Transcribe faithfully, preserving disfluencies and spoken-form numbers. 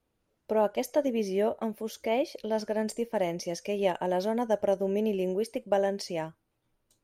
Però aquesta divisió enfosqueix les grans diferències que hi ha a la zona de predomini lingüístic valencià.